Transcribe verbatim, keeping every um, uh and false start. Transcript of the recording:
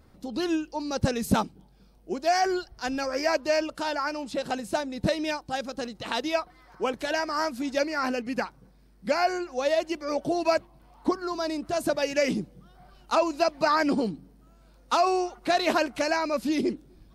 تضل أمة الإسلام. وديل النوعيات ديل قال عنهم شيخ الإسلام ابن تيمية طائفة الاتحادية، والكلام عام في جميع أهل البدع. قال ويجب عقوبة كل من انتسب إليهم أو ذب عنهم أو كره الكلام فيهم